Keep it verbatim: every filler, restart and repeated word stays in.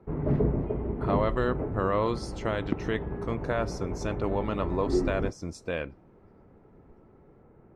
However, Perros tried to trick Kunkas and sent a woman of low status instead.